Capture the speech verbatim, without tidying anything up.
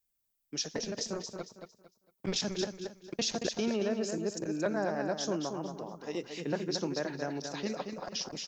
مش هتلاقي نفسك مش هتلاقي مش هتلاقيني لابس اللبس اللي انا لابسه النهارده اللي انا لبسته امبارح ده، مستحيل اطلع اشرب